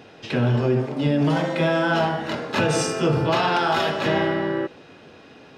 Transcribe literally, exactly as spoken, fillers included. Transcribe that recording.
Hodně maká, přesto fláká.